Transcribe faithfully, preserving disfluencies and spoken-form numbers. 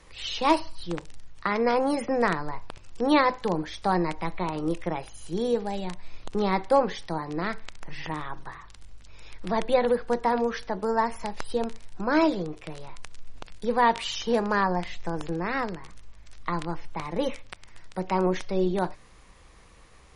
К счастью, она не знала ни о том, что она такая некрасивая, ни о том, что она жаба. Во-первых, потому что была совсем маленькая и вообще мало что знала, а во-вторых, потому что ее